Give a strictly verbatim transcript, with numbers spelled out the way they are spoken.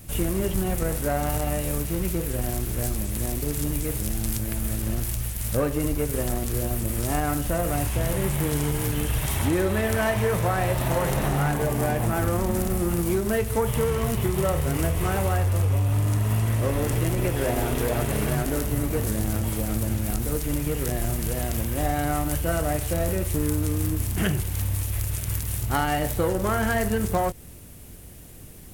Chimneys never dry. Oh, Jenny, get round, round and round. Oh, Jenny, get round, round and round. Oh, Jenny, get round, round and round. So I said it too. You may ride your white horse and I will ride my own. You may court your own true love and let my wife alone. Oh, Jenny, get round, round and round. Oh, Jenny, get round, round and round. Oh, Jenny, get round, round and round. That's all I said it too. I sold my hides and paws.